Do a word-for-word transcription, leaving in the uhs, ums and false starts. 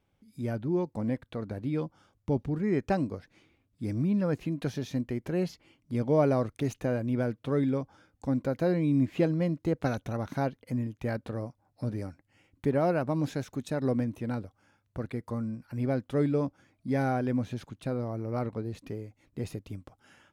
y a dúo con Héctor Darío, popurrí de tangos, y en mil novecientos sesenta y tres llegó a la orquesta de Aníbal Troilo, contratado inicialmente para trabajar en el Teatro Odeón. Pero ahora vamos a escuchar lo mencionado, porque con Aníbal Troilo ya le hemos escuchado a lo largo de este, de este tiempo.